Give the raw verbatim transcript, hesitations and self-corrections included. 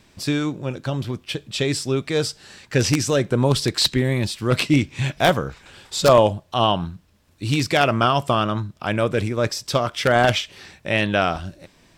too when it comes with Ch- Chase Lucas, because he's like the most experienced rookie ever. So um, he's got a mouth on him. I know that he likes to talk trash, and uh,